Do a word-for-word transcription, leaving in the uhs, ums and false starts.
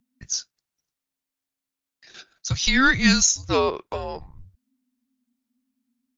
So here is the um,